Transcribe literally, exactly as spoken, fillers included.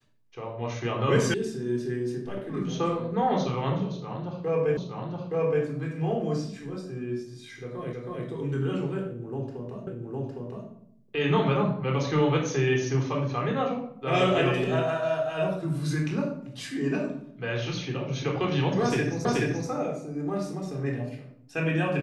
Tu vois, moi, je suis un Ouais, homme. c'est c'est c'est- c'est pas que des Ça, vampires. non, ça veut rien dire, ça veut rien dire. Tu vois, bête, Ça veut rien dire. tu vois, bête- bêtement, moi aussi, tu vois, c'était, c'était- je suis d'accord avec, d'accord avec toi. Homme de ménage, en vrai, on l'emploie pas. On l'emploie pas. Et non, bah non, bah parce que en fait, c'est c'est aux femmes de faire le ménage, hein. Euh, Alors, Après alors que, a- les, a- a- alors que vous êtes là, tu es là. bah je suis là, je suis la preuve vivante Tu que vois, ça c'est pour existe. ça, Ça c'est pour existe. ça. c'est- Moi, c'est- moi, ça m'énerve, tu vois. Ça m'énerve